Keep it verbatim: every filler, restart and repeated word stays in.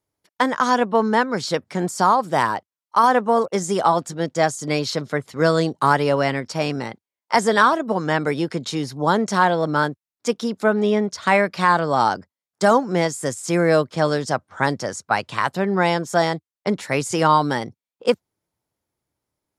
An Audible membership can solve that. Audible is the ultimate destination for thrilling audio entertainment. As an Audible member, you could choose one title a month to keep from the entire catalog. Don't miss The Serial Killer's Apprentice by Katherine Ramsland and Tracy Ullman.